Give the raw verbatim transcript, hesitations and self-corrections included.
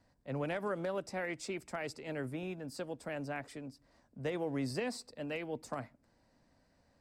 And whenever a military chief tries to intervene in civil transactions, they will resist and they will triumph.